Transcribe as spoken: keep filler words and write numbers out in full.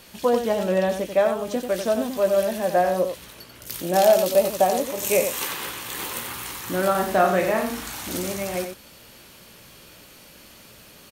pues ya me hubieran secado. Muchas personas pues no les ha dado nada a los vegetales porque no los han estado regando. Miren ahí.